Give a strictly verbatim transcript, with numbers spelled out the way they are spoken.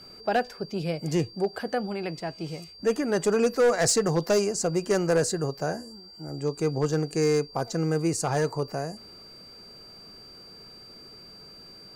परत होती है जी, वो खत्म होने लग जाती है। देखिए नेचुरली तो एसिड होता ही है, सभी के अंदर एसिड होता है जो कि भोजन के पाचन में भी सहायक होता है।